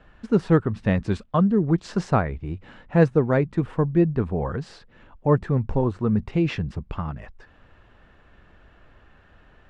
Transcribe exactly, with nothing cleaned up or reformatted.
the circumstances under which society has the right to forbid divorce or to impose limitations upon it.